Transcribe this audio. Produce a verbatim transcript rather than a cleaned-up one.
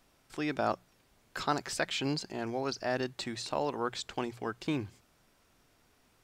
about conic sections and what was added to SOLIDWORKS twenty fourteen.